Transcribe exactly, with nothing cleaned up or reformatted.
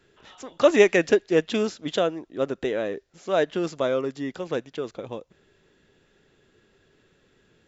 so cause you can can choose which one you want to take right so I choose biology cause my teacher was quite hot